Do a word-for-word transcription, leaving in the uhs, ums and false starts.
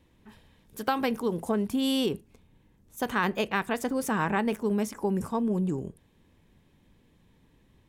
จะต้องเป็นกลุ่มคนที่สถานเอกอัครราชทูตสหรัฐในกรุงเม็กซิโกมีข้อมูลอยู่